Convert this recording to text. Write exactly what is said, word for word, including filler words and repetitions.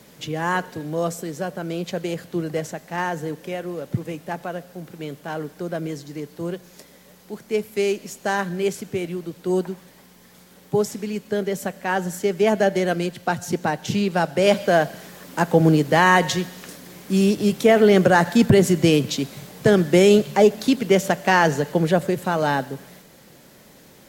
de ato mostra exatamente a abertura dessa casa. Eu quero aproveitar para cumprimentá-lo, toda a mesa diretora, por ter feito, estar nesse período todo possibilitando essa casa ser verdadeiramente participativa, aberta à comunidade. E, e quero lembrar aqui, presidente, também a equipe dessa casa, como já foi falado,